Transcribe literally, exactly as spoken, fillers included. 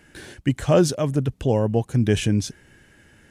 because of the deplorable conditions